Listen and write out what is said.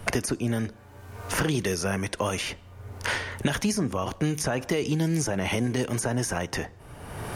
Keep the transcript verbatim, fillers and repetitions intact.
sagte zu ihnen: Friede sei mit euch. Nach diesen Worten zeigte er ihnen seine Hände und seine Seite.